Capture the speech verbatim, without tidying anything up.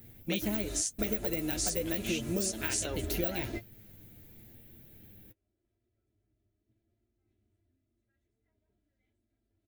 ไม่ใช่ไม่ใช่ประเด็นนั้นประเด็นนั้นคือมึงอาจจะติดเชื้อไง